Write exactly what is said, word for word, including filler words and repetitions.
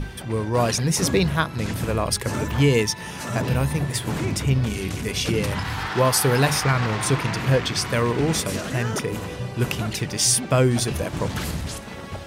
will rise, and this has been happening for the last couple of years, uh, but I think this will continue this year. Whilst there are less landlords looking to purchase, there are also plenty looking to dispose of their property.